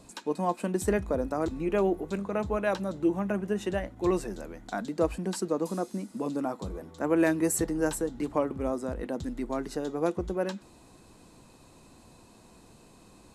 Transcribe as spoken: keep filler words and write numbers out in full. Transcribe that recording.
প্রথম অপশনটি সিলেক্ট করেন তাহলে নিউ ট্যাব ওপেন করার পরে আপনার দু ঘন্টার ভিতরে সেটা ক্লোজ হয়ে যাবে। আর দ্বিতীয় অপশনটি হচ্ছে যতক্ষণ আপনি বন্ধ না করবেন। তারপর ল্যাঙ্গুয়েজ সেটিংস আছে, ডিফল্ট ব্রাউজার, এটা আপনি ডিফল্ট হিসাবে ব্যবহার করতে পারেন।